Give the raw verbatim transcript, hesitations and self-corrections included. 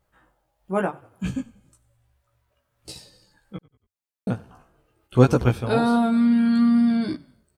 Voilà. Toi, ta préférence ? euh...